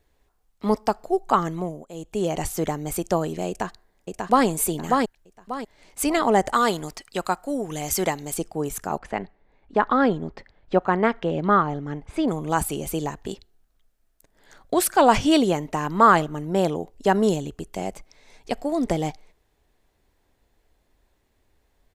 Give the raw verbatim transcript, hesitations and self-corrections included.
Mutta kukaan muu ei tiedä sydämesi toiveita, vain sinä. Vain, vain. Sinä olet ainut, joka kuulee sydämesi kuiskauksen, ja ainut, joka näkee maailman sinun lasiesi läpi. Uskalla hiljentää maailman melu ja mielipiteet, ja kuuntele,